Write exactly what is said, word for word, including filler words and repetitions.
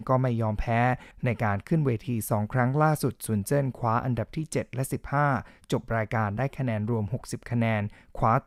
ก็ไม่ยอมแพ้ในการขึ้นเวทีสองครั้งล่าสุดซุนเจิ้นคว้าอันดับที่เจ็ดและสิบห้าจบรายการได้คะแนนรวมหกสิบคะแนนคว้า